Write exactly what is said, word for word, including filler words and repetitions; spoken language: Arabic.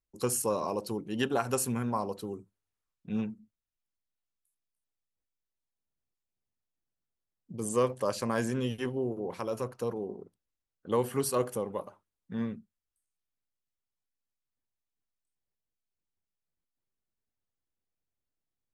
قصة على طول، يجيب الأحداث المهمة على طول. امم. بالظبط، عشان عايزين يجيبوا حلقات أكتر و... اللي هو فلوس أكتر بقى. امم.